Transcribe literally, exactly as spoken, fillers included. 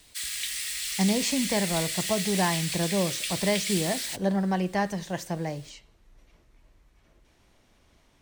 En eixe interval, que pot durar entre dos o tres dies, la normalitat es restableix.